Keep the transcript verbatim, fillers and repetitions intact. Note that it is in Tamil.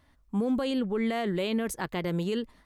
மும்பையில் உள்ள லேனர்ஸ் அகாடமியில்